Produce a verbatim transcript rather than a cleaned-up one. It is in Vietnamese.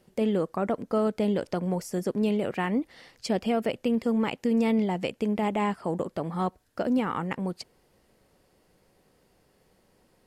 Tên lửa có động cơ, tên lửa tầng một sử dụng nhiên liệu rắn, chở theo vệ tinh thương mại tư nhân là vệ tinh radar khẩu độ tổng hợp, cỡ nhỏ nặng một trăm